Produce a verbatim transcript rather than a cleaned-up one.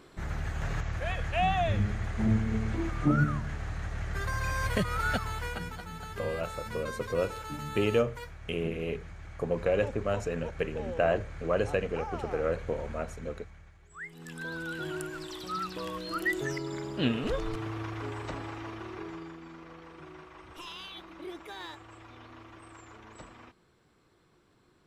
Todas, a todas, a todas. Pero eh, como que ahora estoy más en lo experimental. Igual es año que lo escucho, pero ahora es como más en lo que... ¿Mm?